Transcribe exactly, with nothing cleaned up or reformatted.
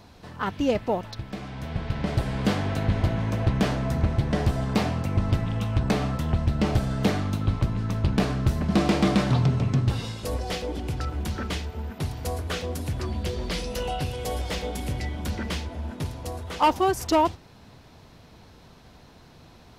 at the airport. Our first stop